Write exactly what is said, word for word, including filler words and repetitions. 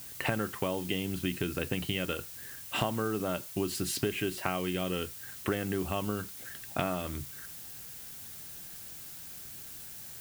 ten or twelve games because I think he had a Hummer that was suspicious how he got a brand new Hummer. Um,